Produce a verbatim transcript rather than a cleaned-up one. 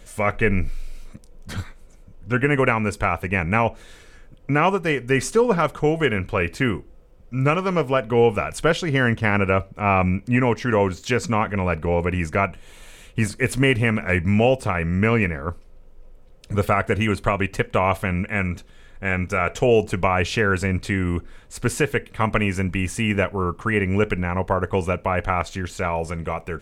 fucking, they're going to go down this path again. Now, now that they, they still have COVID in play too. None of them have let go of that, especially here in Canada. Um, you know, Trudeau's just not going to let go of it. He's got, he's, it's made him a multi-millionaire. The fact that he was probably tipped off and, and, and uh, told to buy shares into specific companies in B C that were creating lipid nanoparticles that bypassed your cells and got their